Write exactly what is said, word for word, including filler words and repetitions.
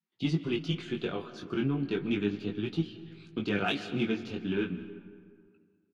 Diese Politik führte auch zur Gründung der Universität Lüttich und der Reichsuniversität Löwen.